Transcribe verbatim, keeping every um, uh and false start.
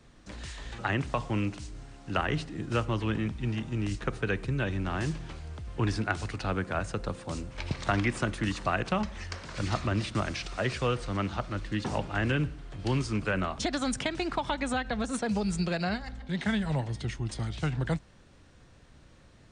Einfach und leicht, sag mal so, in, in, die, in die Köpfe der Kinder hinein. Und die sind einfach total begeistert davon. Dann geht es natürlich weiter. Dann hat man nicht nur ein Streichholz, sondern man hat natürlich auch einen Bunsenbrenner. Ich hätte sonst Campingkocher gesagt, aber es ist ein Bunsenbrenner. Den kann ich auch noch aus der Schulzeit. Ich habe ich mal ganz